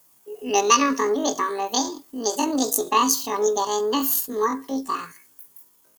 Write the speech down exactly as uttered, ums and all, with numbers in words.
Le malentendu étant levé, les hommes d'équipage furent libérés neuf mois plus tard.